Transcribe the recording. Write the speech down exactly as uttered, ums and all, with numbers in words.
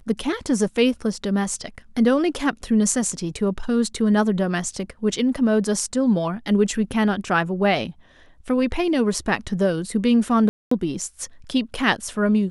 The cat is a faithless domestic, and only kept through necessity to oppose to another domestic which incommodes us still more, and which we cannot drive away. For we pay no respect to those who, being fond of all beasts, keep cats for amusement.